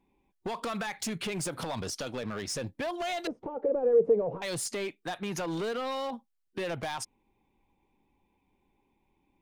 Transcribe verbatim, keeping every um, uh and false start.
Welcome back to Kings of Columbus. Doug Lesmerises and Bill Landis talking about everything Ohio State. That means a little bit of basketball.